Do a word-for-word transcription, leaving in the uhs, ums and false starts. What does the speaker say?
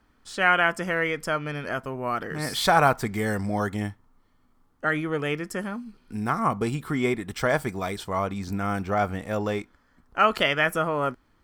Shout out to Harriet Tubman and Ethel Waters. Man, shout out to Garrett Morgan. Are you related to him? Nah, but he created the traffic lights for all these non-driving L A. Okay, that's a whole other...